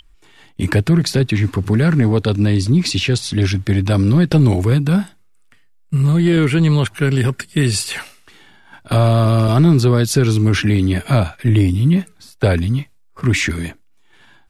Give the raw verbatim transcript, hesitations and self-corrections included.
и которые, кстати, очень популярны. Вот одна из них сейчас лежит передо мной. Это новая, да? Ну, ей уже немножко лет есть. Она называется «Размышления о Ленине, Сталине, Хрущеве».